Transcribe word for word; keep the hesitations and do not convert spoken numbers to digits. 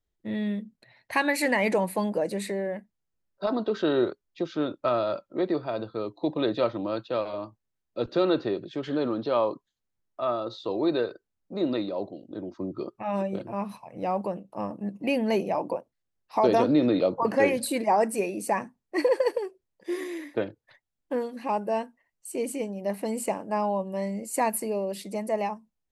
嗯，他们是哪一种风格？就是他们都是就是呃，Radiohead 和 Coldplay 叫什么叫 alternative，就是那种叫呃所谓的另类摇滚那种风格。哦对哦，好，摇滚，哦，另类摇滚。好对，叫的，另类摇滚。我可以对去了解一下。对，嗯，好的，谢谢你的分享，那我们下次有时间再聊。